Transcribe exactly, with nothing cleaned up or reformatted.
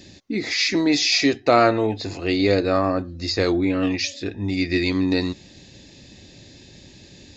Ikcem-it cciṭan, ur tebɣi ara ad d-tawi annect n yidrimen-nni.